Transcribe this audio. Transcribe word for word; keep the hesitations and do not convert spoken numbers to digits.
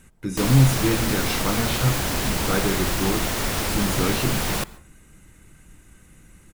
Besonders während der Schwangerschaft und bei der Geburt sind solche